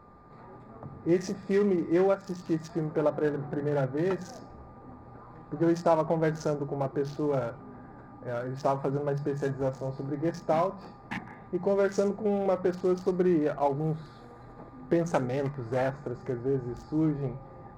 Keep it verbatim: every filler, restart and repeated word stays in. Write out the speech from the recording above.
Esse filme, eu assisti esse filme pela primeira vez porque eu estava conversando com uma pessoa, eu estava fazendo uma especialização sobre Gestalt e conversando com uma pessoa sobre alguns pensamentos extras que às vezes surgem